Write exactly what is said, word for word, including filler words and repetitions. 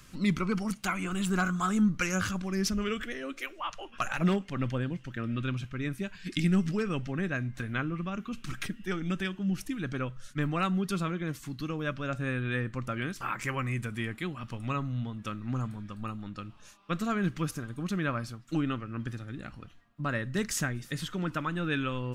Mi propio portaaviones de la Armada Imperial Japonesa, no me lo creo, qué guapo. Vale, ahora no, pues no podemos porque no, no tenemos experiencia. Y no puedo poner a entrenar los barcos porque tengo, no tengo combustible. Pero me mola mucho saber que en el futuro voy a poder hacer eh, portaaviones. Ah, qué bonito, tío, qué guapo, mola un montón, mola un montón, mola un montón. ¿Cuántos aviones puedes tener? ¿Cómo se miraba eso? Uy, no, pero no empieces a hacer ya, joder. Vale, deck size, eso es como el tamaño de, lo,